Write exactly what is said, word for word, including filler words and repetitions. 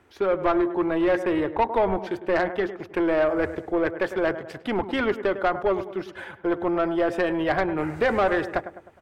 valiokunnan jäseniä kokoomuksesta ja hän keskustelee, olette kuulleet tässä lähetyksessä Kimmo Kiljusta, joka on puolustusvaliokunnan jäsen ja hän on demareista.